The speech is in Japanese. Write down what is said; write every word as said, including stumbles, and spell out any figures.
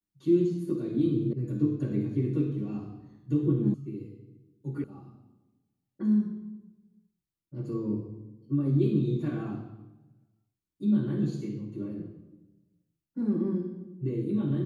休日とか家になんかどっか出かけるときは、どこに行っておくか、うん。あと、まあ、家にいたら、今何してんのって言われるの。うんうん。で、今何